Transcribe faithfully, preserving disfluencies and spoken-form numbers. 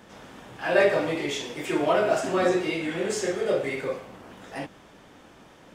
And like communication, if you want to customize a cake, you need to sit with a baker. And